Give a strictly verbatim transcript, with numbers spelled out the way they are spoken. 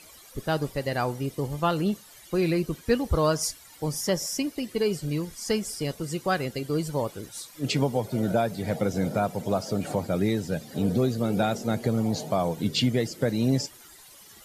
O deputado federal Vitor Valim foi eleito pelo P R O S com sessenta e três mil seiscentos e quarenta e dois votos. Eu tive a oportunidade de representar a população de Fortaleza em dois mandatos na Câmara Municipal e tive a experiência